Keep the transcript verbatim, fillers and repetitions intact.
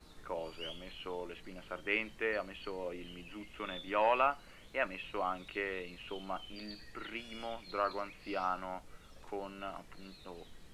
cose, ha messo le spinace ardente, ha messo il Mizutsune viola e ha messo anche, insomma, il primo drago anziano con appunto